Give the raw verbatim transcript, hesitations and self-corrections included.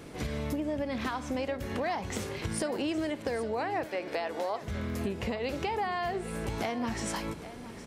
We live in a house made of bricks, so even if there were a big bad wolf, he couldn't get us. And Knox is like,